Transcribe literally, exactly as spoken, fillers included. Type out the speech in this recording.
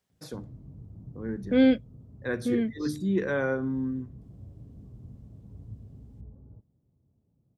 On va le dire. Mmh. Là-dessus Mmh. et aussi, hem